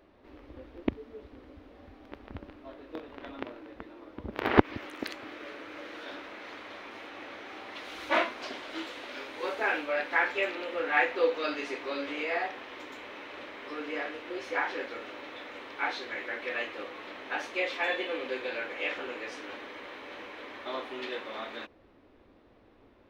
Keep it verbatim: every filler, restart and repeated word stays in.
बड़ा काटिया मुझको राइट तो कॉल दी से कॉल दिया कॉल दिया अभी कोई से आशा तो आशा नहीं काटे राइट तो आज क्या सारा दिन मुझे गलत है एक लोग ऐसे ना हमारा फोन दिया तो आगे